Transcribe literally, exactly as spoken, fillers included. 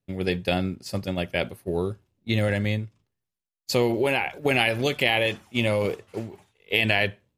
where they've done something like that before. You know what I mean? So when I when I look at it, you know, and I